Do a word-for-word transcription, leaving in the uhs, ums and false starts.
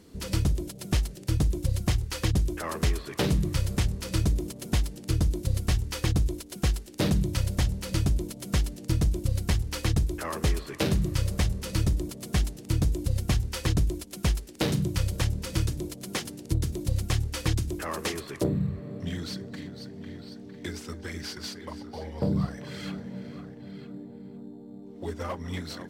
Without music,